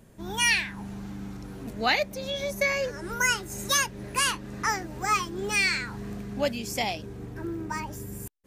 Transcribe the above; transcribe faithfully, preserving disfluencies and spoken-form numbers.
Now. What did you just say? I'm gonna get away now. What did you say?